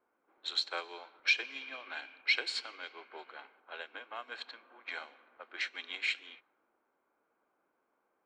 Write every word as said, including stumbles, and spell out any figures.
zostało przemienione przez samego Boga, ale my mamy w tym udział, abyśmy nieśli